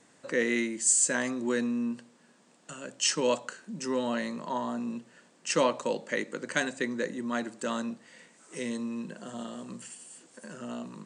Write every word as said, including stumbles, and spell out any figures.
a sanguine uh, chalk drawing on charcoal paper, the kind of thing that you might have done in um, um,